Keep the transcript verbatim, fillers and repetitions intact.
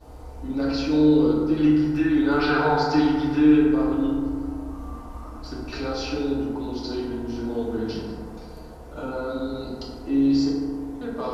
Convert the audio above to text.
une action téléguidée, une ingérence téléguidée parmi cette création du Conseil des musulmans en Belgique. Euh, et c'est par